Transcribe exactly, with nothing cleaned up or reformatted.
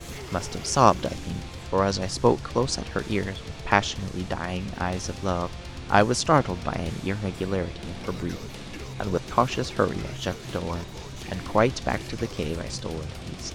must have sobbed, I think, for as I spoke close at her ears with passionately dying eyes of love, I was startled by an irregularity in her breathing, and with cautious hurry I shut the door, and quite back to the cave I stole in haste.